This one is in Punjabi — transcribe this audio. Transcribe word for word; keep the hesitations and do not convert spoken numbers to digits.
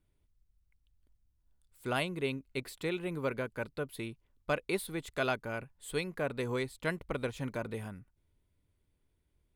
ਫਲਾਇੰਗ ਰਿੰਗ ਇੱਕ ਸਟਿੱਲ ਰਿੰਗ ਵਰਗਾ ਕਰਤਬ ਸੀ, ਪਰ ਇਸ ਵਿੱਚ ਕਲਾਕਾਰ ਸਵਿੰਗ ਕਰਦੇ ਹੋਏ ਸਟੰਟ ਪ੍ਰਦਰਸ਼ਨ ਕਰਦੇ ਹਨ।